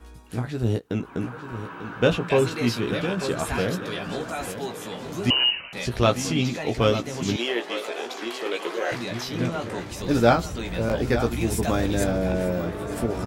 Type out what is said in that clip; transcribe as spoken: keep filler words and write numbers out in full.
Daar zit een, een, een best wel positieve intentie achter. Die zich laat zien op een manier die niet zo lekker werkt. Ja. Inderdaad. Uh, ik heb dat bijvoorbeeld op mijn uh, vorige